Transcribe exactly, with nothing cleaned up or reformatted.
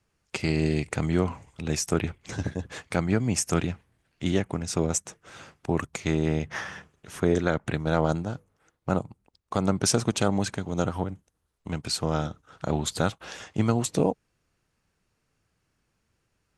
que cambió la historia, cambió mi historia y ya con eso basta, porque fue la primera banda, bueno, cuando empecé a escuchar música cuando era joven, me empezó a, a gustar y me gustó.